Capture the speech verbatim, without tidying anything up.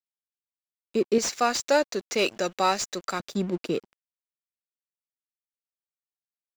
it is faster to take the bus to Kaki Bukit